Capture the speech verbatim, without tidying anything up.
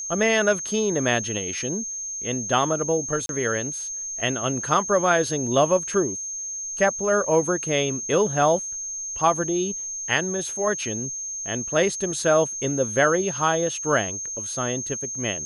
A man of keen imagination, indomitable perseverance, and uncompromising love of truth, Kepler overcame ill health, poverty, and misfortune, and placed himself in the very highest rank of scientific men.